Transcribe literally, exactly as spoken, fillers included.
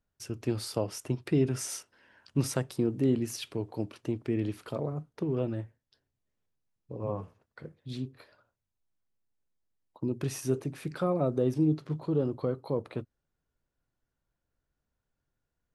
Eu tenho só os temperos no saquinho deles. Tipo, eu compro tempero e ele fica lá à toa, né? Ó, fica a dica. Quando precisa, tem que ficar lá dez minutos procurando qual é qual, porque